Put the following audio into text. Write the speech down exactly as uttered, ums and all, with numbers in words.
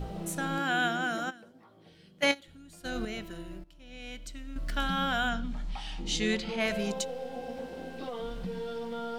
Son, that whosoever cared to come should have it